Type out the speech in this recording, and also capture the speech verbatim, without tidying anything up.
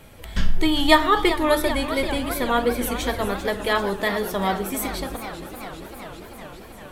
तो यहाँ पे थोड़ा सा देख लेते हैं कि समावेशी शिक्षा का मतलब क्या होता है। समावेशी शिक्षा का